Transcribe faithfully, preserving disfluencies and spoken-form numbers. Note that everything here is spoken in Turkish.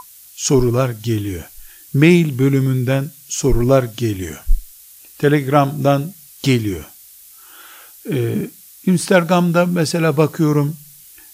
sorular geliyor. Mail bölümünden sorular geliyor. Telegram'dan geliyor. Ee, Instagram'da mesela bakıyorum,